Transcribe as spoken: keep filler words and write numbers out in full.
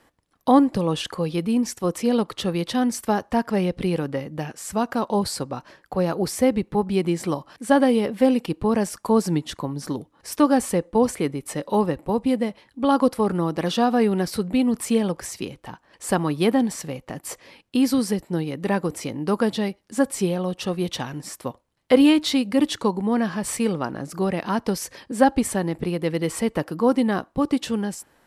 Ontološko jedinstvo cijelog čovječanstva takve je prirode da svaka osoba koja u sebi pobjedi zlo zadaje veliki poraz kozmičkom zlu. Stoga se posljedice ove pobjede blagotvorno odražavaju na sudbinu cijelog svijeta. Samo jedan svetac izuzetno je dragocjen događaj za cijelo čovječanstvo. Riječi grčkog monaha Silvana s gore Atos, zapisane prije devedesetak godina, potiču nas